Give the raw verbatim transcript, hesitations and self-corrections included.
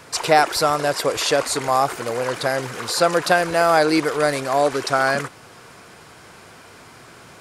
caps on. That's what shuts them off in the wintertime. In summertime now, I leave it running all the time.